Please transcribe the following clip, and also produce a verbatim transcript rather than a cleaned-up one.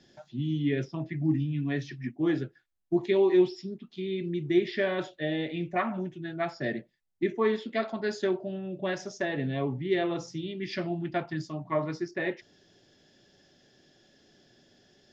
são figurinos, esse tipo de coisa, porque eu, eu sinto que me deixa é, entrar muito dentro da série. E foi isso que aconteceu com, com essa série, né? Eu vi ela assim, me chamou muita atenção por causa dessa estética.